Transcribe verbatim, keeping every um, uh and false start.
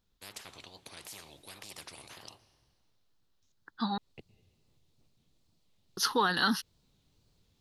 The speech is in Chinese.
该差不多快进入关闭的状态了。哦，不错呢。